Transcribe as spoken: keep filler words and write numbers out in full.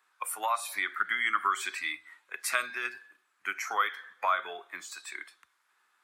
of Philosophy at Purdue University attended Detroit Bible Institute.